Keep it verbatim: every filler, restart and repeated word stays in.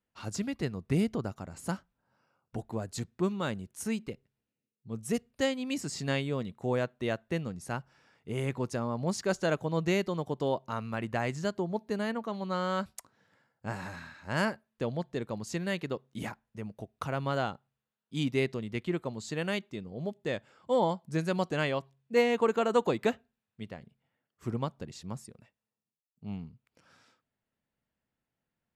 初めてのデートだからさ。僕はじゅっぷんまえに着いて、もう絶対にミスしないようにこうやってやってんのにさ、英子ちゃんはもしかしたらこのデートのことをあんまり大事だと思ってないのかもな。ああって思ってるかもしれないけど、いやでもこっからまだいいデートにできるかもしれないっていうのを思って、おう全然待ってないよ、でこれからどこ行くみたいに振る舞ったりしますよね。うん